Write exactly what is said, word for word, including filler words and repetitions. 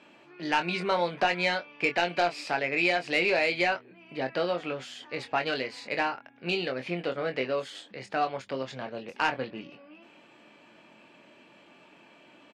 la misma montaña que tantas alegrías le dio a ella y a todos los españoles. Era mil novecientos noventa y dos, estábamos todos en Arbelville.